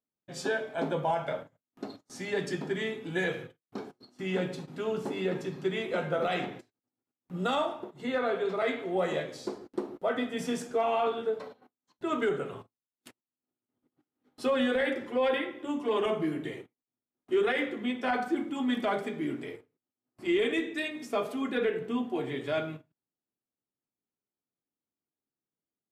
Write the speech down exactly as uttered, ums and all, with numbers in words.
at the bottom, C H three left, C H two, C H three at the right. Now here I will write O H. What is this is called? two butanol. So you write chlorine, two chlorobutane. You write methoxy, two methoxybutane. See, anything substituted in two position